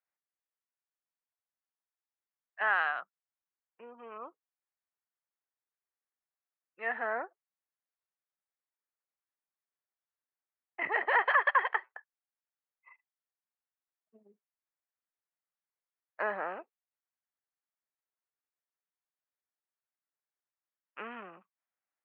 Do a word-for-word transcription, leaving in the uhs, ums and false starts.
Ah, uhum. Aham. Hum. Aham. Hum.